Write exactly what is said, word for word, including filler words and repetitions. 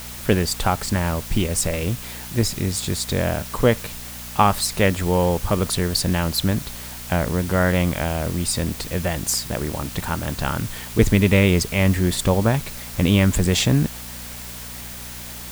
for this Talks Now P S A. This is just a quick off-schedule public service announcement uh, regarding uh, recent events that we wanted to comment on. With me today is Andrew Stolbeck, an E M physician